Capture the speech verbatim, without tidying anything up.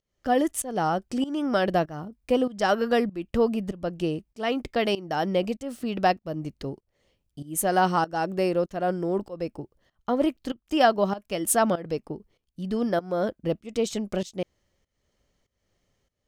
ಕಳೆದ್ ಸಲ ಕ್ಲೀನಿಂಗ್ ಮಾಡ್ದಾಗ ಕೆಲ್ವು ಜಾಗಗಳ್ ಬಿಟ್ಹೋಗಿದ್ರ್ ಬಗ್ಗೆ ಕ್ಲೈಂಟ್ ಕಡೆಯಿಂದ ನೆಗೆಟಿವ್ ಫೀಡ್‌ಬ್ಯಾಕ್ ಬಂದಿತ್ತು. ಈ ಸಲ ಹಾಗಾಗ್ದೇ ಇರೋ ಥರ ನೋಡ್ಕೋಬೇಕು, ಅವ್ರಿಗ್ ತೃಪ್ತಿ ಆಗೋ ಹಾಗ್ ಕೆಲ್ಸ ಮಾಡ್ಬೇಕು. ಇದು ನಮ್ಮ ರೆಪ್ಯುಟೇಷನ್ ಪ್ರಶ್ನೆ.